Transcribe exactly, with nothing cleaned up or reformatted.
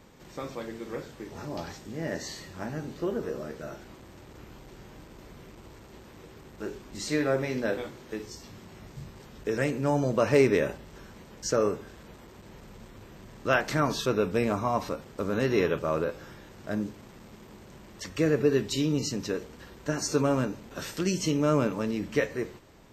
Sounds like a good recipe. Oh, I, yes. I hadn't thought of it like that. But you see what I mean? That yeah. it's it ain't normal behavior. So that accounts for the being a half of an idiot about it. And to get a bit of genius into it, that's the moment, a fleeting moment when you get the